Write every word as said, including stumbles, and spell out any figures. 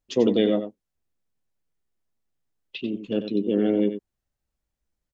छोड़ देगा। ठीक है ठीक है, मैं